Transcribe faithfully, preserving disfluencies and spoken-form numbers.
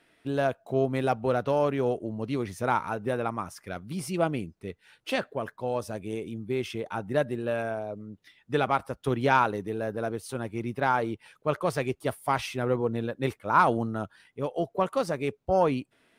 come laboratorio un motivo ci sarà, al di là della maschera. Visivamente c'è qualcosa che invece, al di là del, della parte attoriale del, della persona che ritrai, qualcosa che ti affascina proprio nel, nel clown, o, o qualcosa che poi